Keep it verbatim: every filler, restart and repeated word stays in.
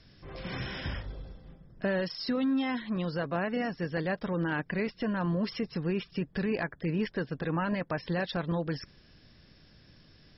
Сёння неўзабаве з ізалятару на Акрэсціна мусяць выйсці тры актывісты, затрыманыя пасля чарнобыльскай